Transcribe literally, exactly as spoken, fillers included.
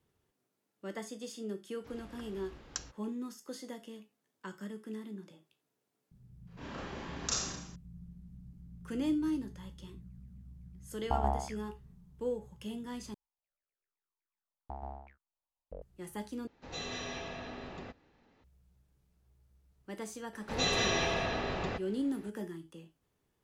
私自身の記憶の影がほんの少しだけ明るくなるので。きゅうねんまえの体験、それは私が某保険会社に矢先の私は係長によにんの部下がいて、